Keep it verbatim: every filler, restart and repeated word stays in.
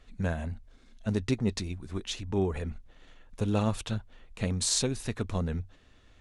man, and the dignity with which he bore him. The laughter came so thick upon him